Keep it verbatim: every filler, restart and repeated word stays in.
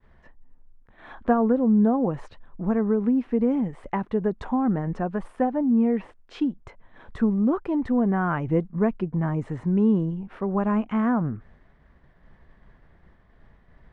Thou little knowest what a relief it is, after the torment of a seven-years cheat, to look into an eye that recognizes me for what I am.